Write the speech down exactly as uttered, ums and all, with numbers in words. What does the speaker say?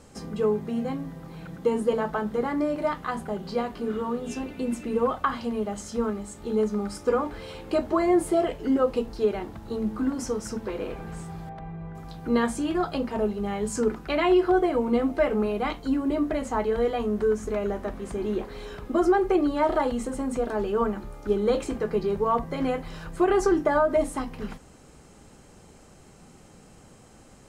Joe Biden, desde la Pantera Negra hasta Jackie Robinson, inspiró a generaciones y les mostró que pueden ser lo que quieran, incluso superhéroes. Nacido en Carolina del Sur, era hijo de una enfermera y un empresario de la industria de la tapicería. Bosman tenía raíces en Sierra Leona y el éxito que llegó a obtener fue resultado de sacrificio